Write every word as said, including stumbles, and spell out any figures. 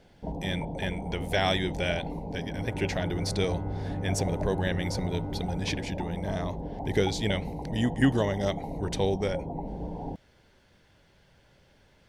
and and the value of that that I think you're trying to instill in some of the programming, some of the some of the initiatives you're doing now. Because, you know, you you growing up were told that